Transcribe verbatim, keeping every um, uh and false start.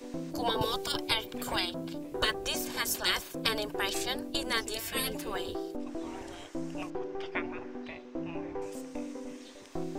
Kumamoto earthquake, but this has left an impression in a different way.